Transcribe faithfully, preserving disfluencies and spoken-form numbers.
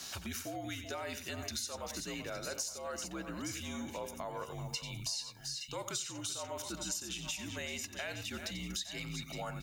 Before we dive into some of the data, let's start with a review of our own teams. Talk us through some of the decisions you made and your teams game week one